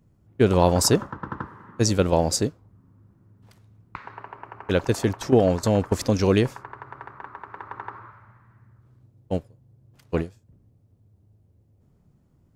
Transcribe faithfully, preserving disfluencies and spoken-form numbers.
Il va devoir avancer. Vas-y, il va devoir avancer. Il a peut-être fait le tour en, faisant, en profitant du relief. Bon, relief.